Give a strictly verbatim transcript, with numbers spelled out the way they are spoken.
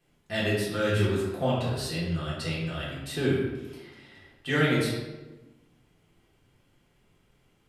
and its merger with Qantas in nineteen ninety-two. During its